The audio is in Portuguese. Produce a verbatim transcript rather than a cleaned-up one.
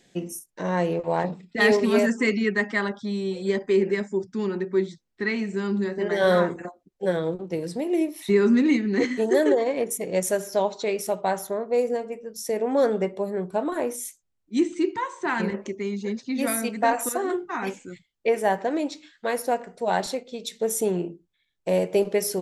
Ah, eu acho Você que acha eu que ia. você seria daquela que ia perder a fortuna depois de três anos, não ia ter mais Não, nada? não, Deus me livre. Deus me livre, né? Imagina, né? Esse- essa sorte aí só passa uma vez na vida do ser humano, depois nunca mais. E se passar, né? Eu- Porque tem gente que E joga a se vida toda e passar? não passa. Exatamente. Mas tu, ac- tu acha que, tipo assim, é, tem pessoas